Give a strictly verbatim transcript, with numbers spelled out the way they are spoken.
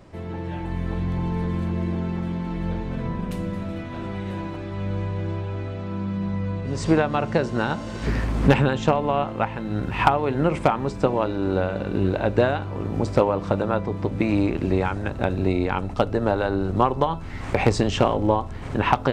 بالنسبة لمركزنا نحن إن شاء الله راح نحاول نرفع مستوى الأداء ومستوى الخدمات الطبية اللي عم اللي عم نقدمها للمرضى، بحيث إن شاء الله نحقق